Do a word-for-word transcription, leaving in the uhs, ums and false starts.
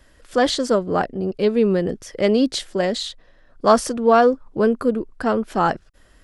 flashes of lightning every minute, and each flash lasted while one could count five.